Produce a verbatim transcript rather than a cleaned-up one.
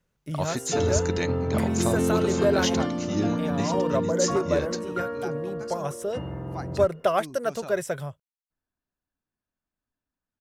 Offizielles Gedenken der Opfer wurde von der Stadt Kiel nicht initiiert. बर्दाश्त नथो करे सघां।